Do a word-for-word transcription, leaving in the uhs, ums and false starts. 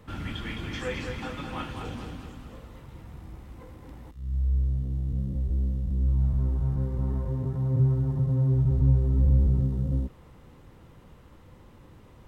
Between the train and the platform.